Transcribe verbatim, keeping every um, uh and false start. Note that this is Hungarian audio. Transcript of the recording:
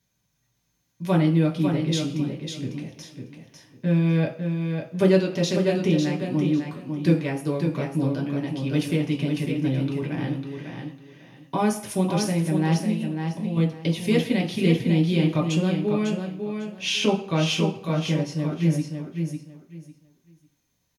van egy nő, aki idegesíti őket. Ö, ö, vagy adott esetben vagy tényleg esetben mondjuk, mondjuk többgáz dolgokat mond a nő neki, vagy féltékenykedik nagyon durván. Azt fontos azt szerintem látni, látni, hogy egy férfinek kilépni egy ilyen kapcsolatból sokkal, sokkal kevesebb rizik.